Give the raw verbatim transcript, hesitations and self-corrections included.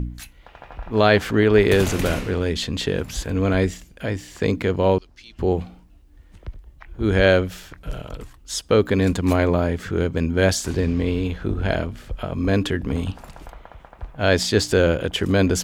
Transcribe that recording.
life really is about relationships. And when I th- I think of all the people who have uh, spoken into my life, who have invested in me, who have uh, mentored me, uh, it's just a, a tremendous